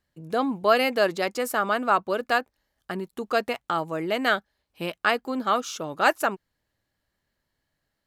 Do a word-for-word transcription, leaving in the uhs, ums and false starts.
एकदम बरें दर्ज्याचें सामान वापरतात आनी तुका तें आवडलें ना हें आयकून हांव शॉकाद सामको.